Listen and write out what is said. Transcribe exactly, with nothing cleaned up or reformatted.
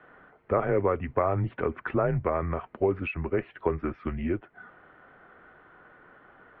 Daher war die Bahn nicht als Kleinbahn nach preußischem Recht konzessioniert,